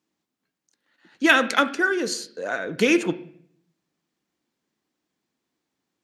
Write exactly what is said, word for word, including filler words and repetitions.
Yeah, I'm I'm curious, uh, Gage will